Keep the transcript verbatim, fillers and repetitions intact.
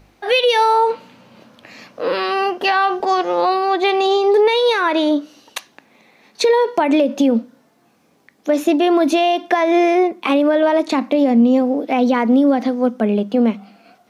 Video hmm, क्या करूँ, मुझे नींद नहीं आ रही। चलो मैं पढ़ लेती हूँ। वैसे भी मुझे कल एनिमल वाला चैप्टर याद नहीं याद नहीं हुआ था, वो पढ़ लेती हूँ मैं।